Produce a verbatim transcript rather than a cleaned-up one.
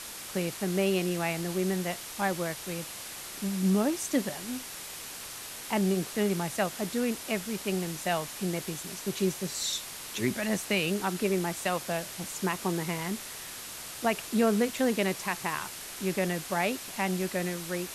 clear for me anyway, and the women that I work with, most of them, and including myself, are doing everything themselves in their business, which is the stupidest thing. I'm giving myself a, a smack on the hand. Like, you're literally going to tap out. You're going to break and you're going to reach